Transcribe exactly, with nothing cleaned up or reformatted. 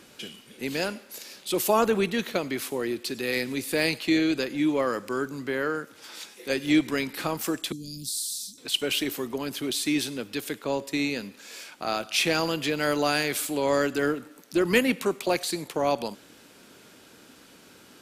Amen? So, Father, we do come before you today, and we thank you that you are a burden bearer, that you bring comfort to us, especially if we're going through a season of difficulty and uh, challenge in our life, Lord. There, there are many perplexing problems.